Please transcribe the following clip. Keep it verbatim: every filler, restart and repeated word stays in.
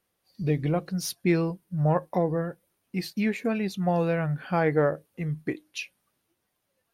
The glockenspiel, moreover, is usually smaller and higher in pitch.